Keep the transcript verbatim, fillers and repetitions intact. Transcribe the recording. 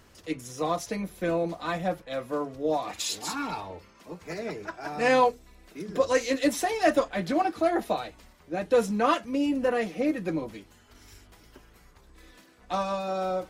exhausting film I have ever watched. Wow. Okay. Um, now, Jesus. but like in, in saying that though, I do want to clarify. That does not mean that I hated the movie. Uh,